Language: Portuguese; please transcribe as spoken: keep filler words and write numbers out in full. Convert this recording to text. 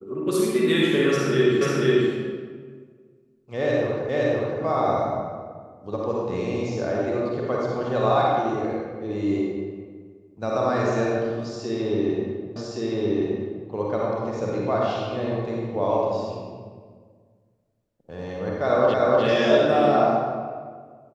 Eu não consigo entender a diferença deles, deles. É, tem outro, é, tem outro que é pra mudar potência, aí tem outro que é pra descongelar, que ele nada mais é do que você, você colocar numa potência bem baixinha em um tempo alto, assim. É, mas, cara, eu acho, cara, eu acho que isso aí É, tá.